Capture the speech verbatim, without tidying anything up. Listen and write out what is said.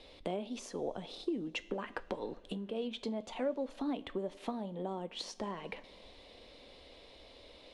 There he saw a huge black bull engaged in a terrible fight with a fine large stag.